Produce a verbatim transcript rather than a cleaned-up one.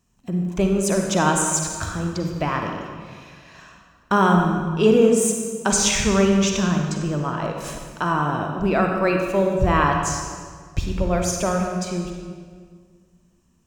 and things are just kind of batty. Um, it is a strange time to be alive. Uh, we are grateful that people are starting to